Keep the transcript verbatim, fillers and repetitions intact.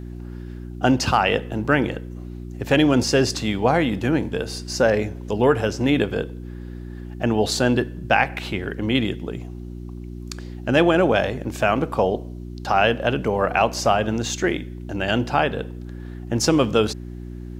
Untie it and bring it. If anyone says to you, "Why are you doing this?" say, "The Lord has need of it, and will send it back here immediately." And they went away and found a colt tied at a door outside in the street, and they untied it. And some of those